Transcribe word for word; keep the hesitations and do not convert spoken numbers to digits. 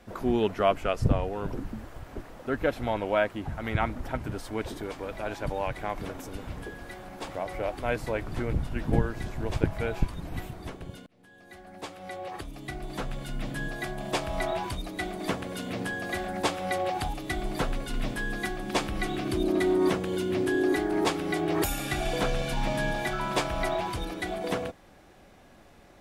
Cool little drop shot style worm. They're catching them on the wacky. I mean, I'm tempted to switch to it, but I just have a lot of confidence in the drop shot. Nice, like two and three quarters, just real thick fish.